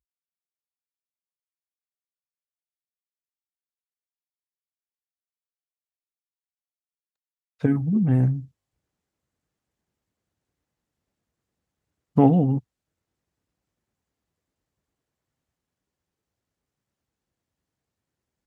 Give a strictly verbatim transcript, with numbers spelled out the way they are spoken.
Very good, man. Oh,